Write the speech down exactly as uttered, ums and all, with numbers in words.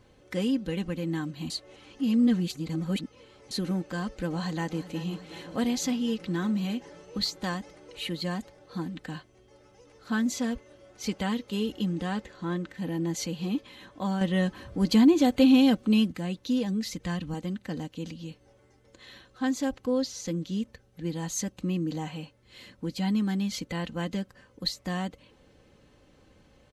कई बड़े बड़े नाम हैं। हिमनवीश निरम सुरों का प्रवाह ला देते हैं और ऐसा ही एक नाम है उस्ताद शुजात खान का। खान साहब सितार के इमदाद खान घराना से हैं और वो जाने जाते हैं अपने गायकी अंग सितार वादन कला के लिए। खान साहब को संगीत विरासत में मिला है। वो जाने माने सितार वादक उस्ताद